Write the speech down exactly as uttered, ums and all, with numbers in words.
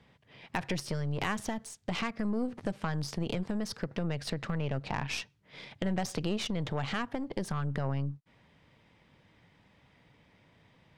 After stealing the assets, the hacker moved the funds to the infamous CryptoMixer Tornado Cash. An investigation into what happened is ongoing.